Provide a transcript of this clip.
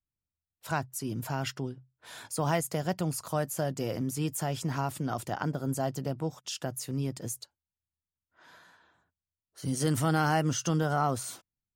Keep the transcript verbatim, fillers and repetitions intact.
fragt sie im Fahrstuhl. So heißt der Rettungskreuzer, der im Seezeichenhafen auf der anderen Seite der Bucht stationiert ist. Sie sind vor einer halben Stunde raus.